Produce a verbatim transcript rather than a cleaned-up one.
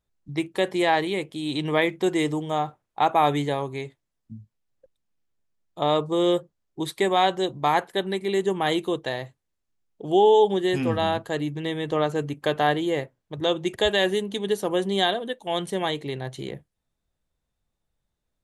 दिक्कत ये आ रही है कि इनवाइट तो दे दूंगा, आप आ भी जाओगे। अब उसके बाद बात करने के लिए जो माइक होता है, वो मुझे हम्म थोड़ा हम्म खरीदने में थोड़ा सा दिक्कत आ रही है। मतलब दिक्कत ऐसी इनकी, मुझे समझ नहीं आ रहा मुझे कौन से माइक लेना चाहिए।